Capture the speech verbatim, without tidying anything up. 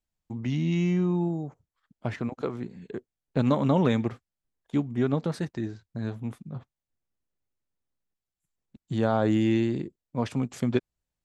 O Bill. Acho que eu nunca vi. Eu eu não, não lembro. Que o Bill eu não tenho certeza. Né? E aí. Gosto muito do filme dele.